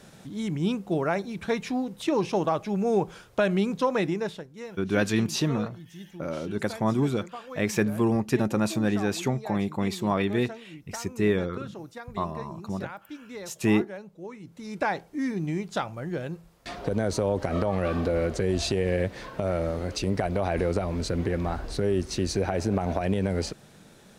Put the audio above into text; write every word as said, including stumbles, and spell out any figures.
de la Dream Team euh, de quatre-vingt-douze, avec cette volonté d'internationalisation quand ils, quand ils sont arrivés, et que c'était euh, un, comment dire, c'était 在那时候感动人的这一些呃情感都还留在我们身边嘛，所以其实还是蛮怀念那个时候。